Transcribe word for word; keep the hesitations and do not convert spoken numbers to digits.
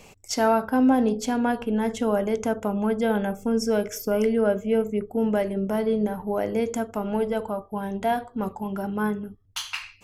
CHAWAKAMA ni chama kinachowaleta pamoja wanafunzi wa Kiswahili wa vyuo vikuu mbalimbali na huwaleta pamoja kwa kuandaa makongamano.